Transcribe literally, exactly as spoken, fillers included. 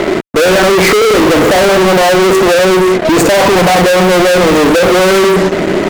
They're not really sure. They've been following him all this way. He's talking about going away and he's not worried.